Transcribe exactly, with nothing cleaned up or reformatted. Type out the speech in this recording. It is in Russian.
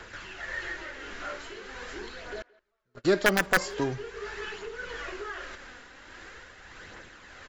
где-то на посту